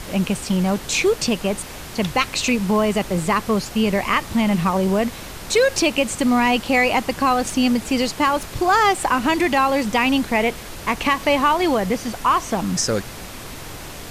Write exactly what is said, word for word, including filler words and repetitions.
and Casino, two tickets to Backstreet Boys at the Zappos Theater at Planet Hollywood, two tickets to Mariah Carey at the Coliseum at Caesars Palace, plus a one hundred dollars dining credit at Cafe Hollywood. This is awesome. So